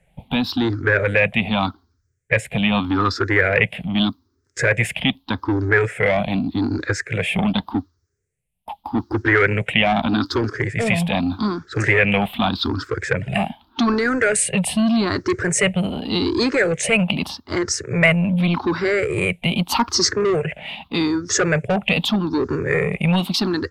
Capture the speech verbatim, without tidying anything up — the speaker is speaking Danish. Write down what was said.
påpasselig med at lade det her eskalere videre, så det er ikke vil tage de skridt, der kunne medføre en, en eskalation, der kunne, kunne, kunne blive en nuklear en atomkrig i mm. sidste ende, mm. som det her no-fly zones for eksempel. Ja. Du nævnte også tidligere, at det i princippet øh, ikke er utænkeligt, at man ville kunne have et, et taktisk mål, øh, som man brugte atomvåben øh, imod, for eksempel